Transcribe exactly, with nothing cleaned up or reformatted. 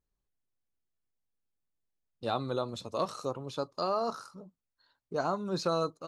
يا عم لا، مش هتأخر مش هتأخر. يا عم مش هتأخر.